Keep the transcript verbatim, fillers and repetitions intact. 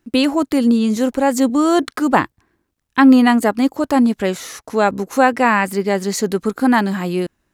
बे ह'टेलनि इनजुरफोरा जोबोद गोबा। आंनि नांजाबनाय खथानिफ्राय सुखुआ बुखुआ गाज्रि गाज्रि सोदोबफोर खोनानो हायो।